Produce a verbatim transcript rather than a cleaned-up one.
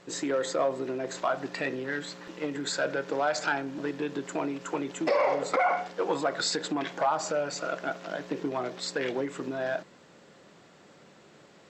see ourselves in the next five to ten years. Andrew said that the last time they did the twenty twenty-two goals, it was like a six-month process. I, I think we want to stay away from that.